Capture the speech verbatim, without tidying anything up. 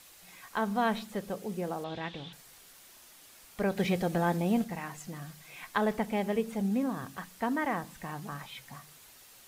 A vášce to udělalo radost, protože to byla nejen krásná, ale také velice milá a kamarádská váška.